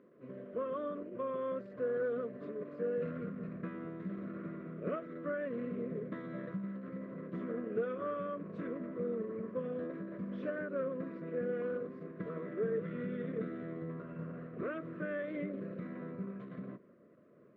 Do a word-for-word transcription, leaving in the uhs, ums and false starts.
One more step to take, afraid, too numb to move on. Shadows cast my ray, my faith.